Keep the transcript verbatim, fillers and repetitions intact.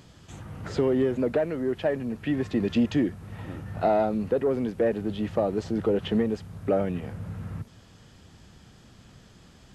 So yes, no, gun we were trained in previously in the G two. Um, that wasn't as bad as the G five. This has got a tremendous blow on you.